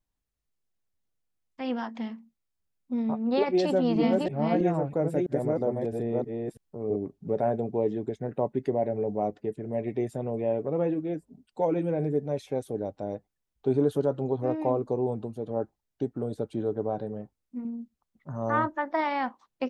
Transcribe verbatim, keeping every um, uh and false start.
सही बात है। हाँ, हम्म, ये मतलब ये अच्छी सब चीज ये है कि सब हाँ ये सब कर सकते हैं, मतलब जैसे अ, बताएं तुमको, एजुकेशनल टॉपिक के बारे में हम लोग बात किए, फिर मेडिटेशन हो गया, मतलब एजुकेशन कॉलेज में रहने से इतना स्ट्रेस हो जाता है, तो इसलिए सोचा तुमको थोड़ा हम्म कॉल करूँ, तुमसे थोड़ा टिप लूँ इस सब चीज़ों के बारे में। हम्म हाँ हाँ, पता है।